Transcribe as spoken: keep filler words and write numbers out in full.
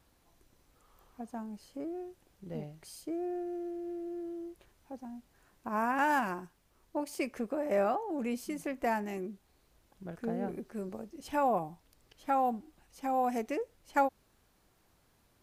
화장실, 네. 욕실, 화장. 아, 혹시 그거예요? 우리 씻을 때 하는 뭘까요? 그, 그 뭐지? 샤워, 샤워, 샤워 헤드? 샤워.